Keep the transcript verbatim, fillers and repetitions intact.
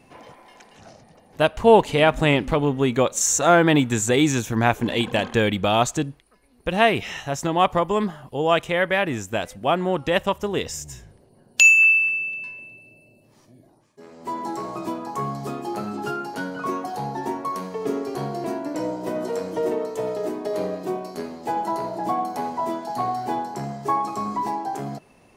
That poor cow plant probably got so many diseases from having to eat that dirty bastard. But hey, that's not my problem. All I care about is that's one more death off the list.